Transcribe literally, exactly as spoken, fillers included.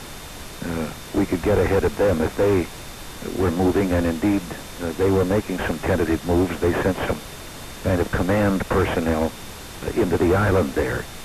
uh, we could get ahead of them. If they were moving, and indeed uh, they were making some tentative moves, they sent some kind of command personnel uh, into the island there.